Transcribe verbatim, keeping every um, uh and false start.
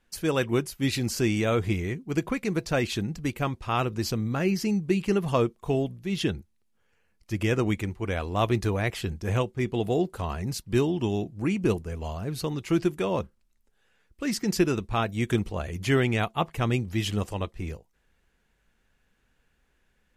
Phil Edwards, Vision C E O here, with a quick invitation to become part of this amazing beacon of hope called Vision. Together we can put our love into action to help people of all kinds build or rebuild their lives on the truth of God. Please consider the part you can play during our upcoming Vision-a-thon appeal.